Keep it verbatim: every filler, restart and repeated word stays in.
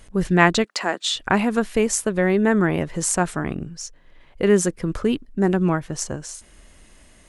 With magic touch, I have effaced the very memory of his sufferings. It is a complete metamorphosis.